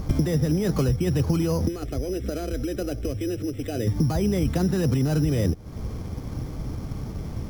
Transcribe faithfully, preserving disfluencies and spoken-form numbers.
Desde el miércoles diez de julio, Mazagón estará repleta de actuaciones musicales, baile y cante de primer nivel.